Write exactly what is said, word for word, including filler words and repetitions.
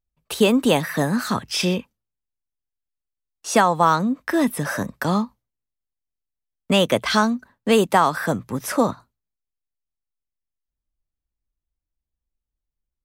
甜点很好吃。小王个子很高。那个汤味道很不错。